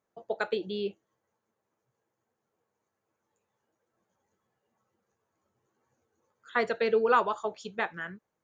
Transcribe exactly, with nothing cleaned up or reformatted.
ปกติดีใครจะไปรู้ล่ะว่าเขาคิดแบบนั้น